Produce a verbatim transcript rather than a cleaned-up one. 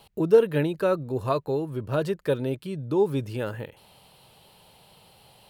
उदरगणिका गुहा को विभाजित करने की दो विधियाँ हैं।